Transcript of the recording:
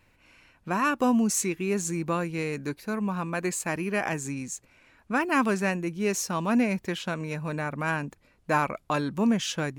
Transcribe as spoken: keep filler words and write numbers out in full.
و با موسیقی زیبای دکتر محمد سریر عزیز و نوازندگی سامان احتشامی هنرمند در آلبوم شادی